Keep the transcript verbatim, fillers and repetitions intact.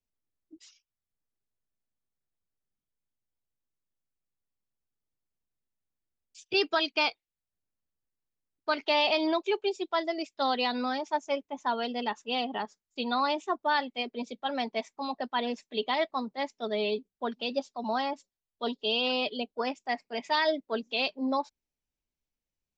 Sí, porque, porque el núcleo principal de la historia no es hacerte saber de las guerras, sino esa parte principalmente es como que para explicar el contexto de por qué ella es como es, por qué le cuesta expresar, por qué no